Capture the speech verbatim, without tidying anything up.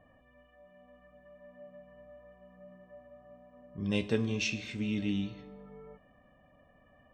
V nejtemnějších chvílích